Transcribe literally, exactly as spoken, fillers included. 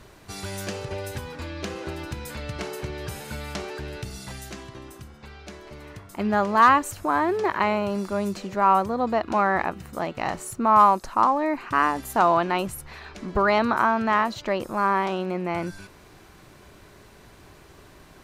And the last one, I'm going to draw a little bit more of like a small, taller hat, so a nice brim on that straight line, and then